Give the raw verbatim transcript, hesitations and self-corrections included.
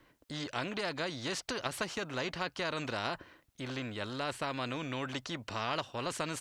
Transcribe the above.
ಈ ಅಂಗಡ್ಯಾಗ ಎಷ್ಟ್ ಅಸಹ್ಯದ್ ಲೈಟ್ ಹಾಕ್ಯಾರಂದ್ರ ಇಲ್ಲಿನ್ ಎಲ್ಲಾ ಸಾಮಾನು ನೋಡ್ಲಿಕ್ಕಿ ಭಾಳ ಹೊಲಸ್ ಅನಸ್ತಾವ.